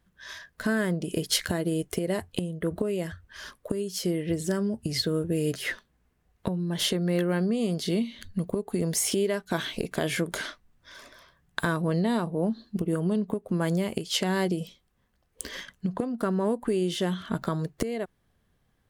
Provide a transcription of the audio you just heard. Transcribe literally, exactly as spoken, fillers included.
kandi ekikareetera endogoya kweyikiririzamu izooba eryo. Omu mashemererwa mingi nikwe kwimusa iraka ekajuga. Aho naaho buri omwe nikwe kumanya ekyari, nikwe mukama we kwija akamuteera